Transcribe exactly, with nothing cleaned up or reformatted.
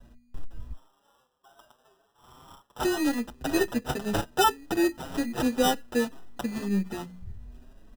сто тридцать девять, сто тридцать девять,